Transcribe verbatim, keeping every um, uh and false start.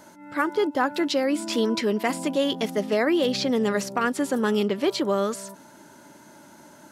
prompted Doctor Jerry's team to investigate if the variation in the responses among individuals